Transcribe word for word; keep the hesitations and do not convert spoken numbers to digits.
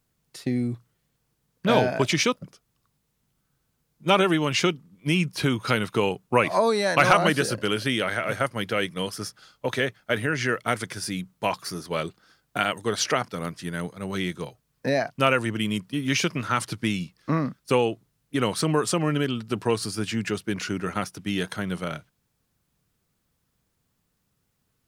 to... No, uh, but you shouldn't. Not everyone should need to kind of go, right, oh, yeah, I no, have my disability, I, ha- I have my diagnosis, okay, and here's your advocacy box as well. Uh, we're going to strap that onto you now, and away you go. Yeah. Not everybody need. You shouldn't have to be. Mm. So, you know, somewhere somewhere in the middle of the process that you've just been through, there has to be a kind of a